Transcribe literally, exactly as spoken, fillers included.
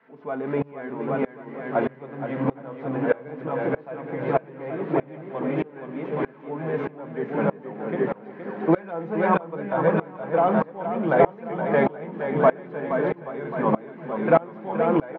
उस वाले में ही ऐड होगा। आज का तुम जीवन का नाम समझ जाएगा, इसमें आपको सारी फीचर्स दिखाएंगे, इन्फॉर्मेशन उनमें से अपडेट कर देते हैं। तो गाइस आंसर यहां पर बनता है transforming life tagline tagline bio bio transforming